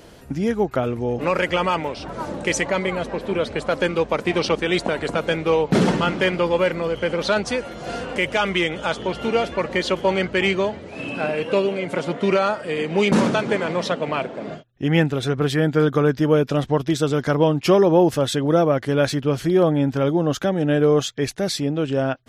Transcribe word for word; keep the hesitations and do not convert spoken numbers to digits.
Diego Calvo. Nos reclamamos que se cambien as posturas que está tendo o Partido Socialista, que está tendo mantendo o goberno de Pedro Sánchez, que cambien as posturas porque eso pon en perigo eh, toda unha infraestructura eh, moi importante na nosa comarca. Y mientras el presidente del colectivo de transportistas del carbón, Cholo Bouza, aseguraba que la situación entre algunos camioneros está siendo ya